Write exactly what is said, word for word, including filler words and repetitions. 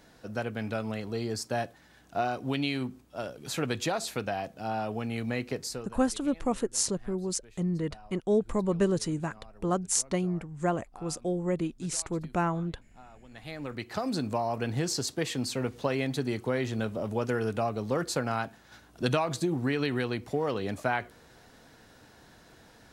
that have been done lately is that uh, when you uh, sort of adjust for that, uh, when you make it so... The quest of the prophet's slipper was ended. In all probability, that blood-stained relic was already eastward bound. When the handler becomes involved and his suspicions sort of play into the equation of, of whether the dog alerts or not, the dogs do really, really poorly. In fact,